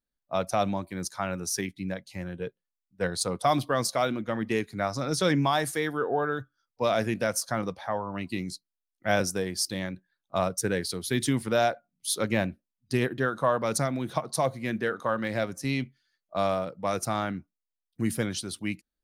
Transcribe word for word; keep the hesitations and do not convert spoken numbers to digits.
uh, Todd Monken is kind of the safety net candidate there. So Thomas Brown, Scotty Montgomery, Dave Canales, not necessarily my favorite order, but I think that's kind of the power rankings as they stand uh, today. So stay tuned for that. So again, Der- Derek Carr, by the time we talk again, Derek Carr may have a team uh, by the time we finish this week.